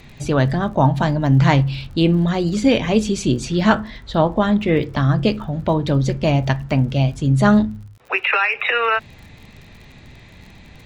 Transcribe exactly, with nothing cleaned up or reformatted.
視為更加廣泛嘅問題，而唔係以色列喺此時此刻所關注打擊恐怖組織嘅特定嘅戰爭。